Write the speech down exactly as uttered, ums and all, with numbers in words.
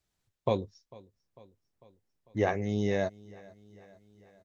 خالص. يعني